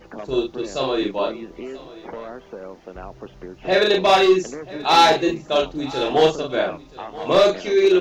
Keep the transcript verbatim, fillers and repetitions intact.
to, to somebody, but heavenly bodies are identical to each other, most of them. Mercury